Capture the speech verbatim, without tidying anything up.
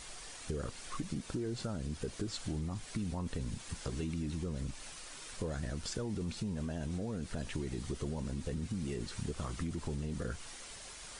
There are pretty clear signs that this will not be wanting if the lady is willing, for I have seldom seen a man more infatuated with a woman than he is with our beautiful neighbor.